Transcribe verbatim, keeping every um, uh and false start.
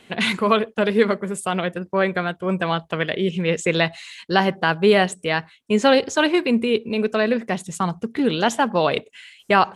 Tämä oli hyvä, kun sä sanoit, että voinko mä tuntemattomille ihmisille lähettää viestiä, niin se oli, se oli hyvin ti, niin kuin lyhkäisesti sanottu, kyllä sä voit. Ja